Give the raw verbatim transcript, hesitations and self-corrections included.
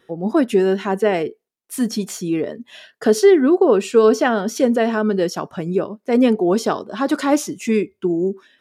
我们会觉得他在自欺欺人。可是如果说像现在他们的小朋友在念国小的，他就开始去读